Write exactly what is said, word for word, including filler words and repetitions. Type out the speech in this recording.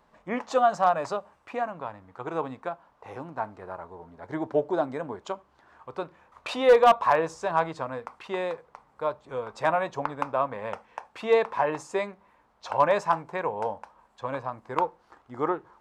일정한 사안에서 피하는 거 아닙니까? 그러다 보니까 대응 단계다라고 봅니다. 그리고 복구 단계는 뭐였죠? 어떤 피해가 발생하기 전에 피해가 어, 재난이 종료된 다음에 피해 발생 전의 상태로 전의 상태로 이거를